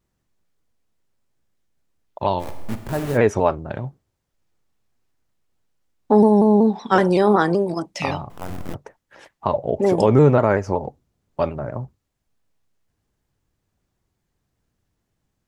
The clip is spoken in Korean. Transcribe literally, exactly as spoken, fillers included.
어, 이탈리아에서 왔나요? 어, 아니요, 아닌 것 같아요. 아, 아닌 것 같아요. 아, 어, 혹시 네네. 어느 나라에서 왔나요?